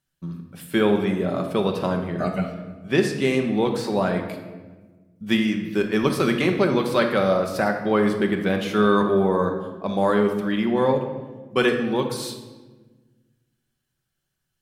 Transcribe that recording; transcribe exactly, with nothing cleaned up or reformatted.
fill the uh, fill the time here. Okay. This game looks like the the it looks like the gameplay looks like a Sackboy's Big Adventure or a Mario three D World, but it looks